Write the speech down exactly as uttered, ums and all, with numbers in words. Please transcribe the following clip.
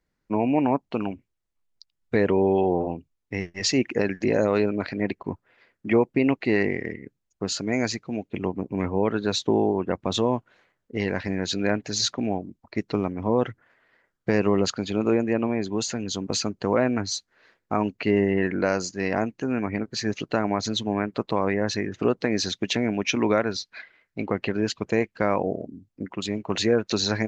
No monótono, pero eh, sí, el día de hoy es más genérico. Yo opino que, pues también así como que lo, lo mejor ya estuvo, ya pasó, eh, la generación de antes es como un poquito la mejor, pero las canciones de hoy en día no me disgustan y son bastante buenas, aunque las de antes me imagino que se disfrutaban más en su momento, todavía se disfrutan y se escuchan en muchos lugares, en cualquier discoteca o inclusive en conciertos.